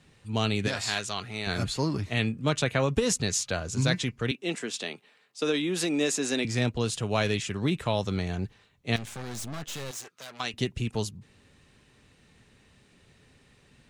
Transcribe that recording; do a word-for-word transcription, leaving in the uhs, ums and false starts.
money that yes. it has on hand. Absolutely. And much like how a business does. It's mm-hmm. actually pretty interesting. So they're using this as an example as to why they should recall the man. And for as much as that might get people's